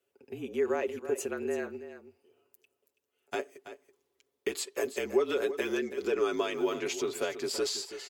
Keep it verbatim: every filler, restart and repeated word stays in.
He, you're right. He puts it on them. I, I, it's and, and whether and then then my mind wanders to the fact: is this